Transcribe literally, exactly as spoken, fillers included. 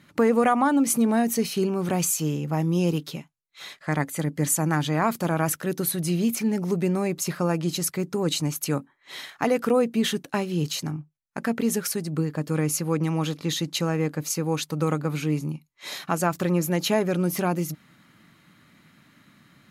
По его романам снимаются фильмы в России, в Америке. Характеры персонажей автора раскрыты с удивительной глубиной и психологической точностью. Олег Рой пишет о вечном, о капризах судьбы, которая сегодня может лишить человека всего, что дорого в жизни, а завтра невзначай вернуть радость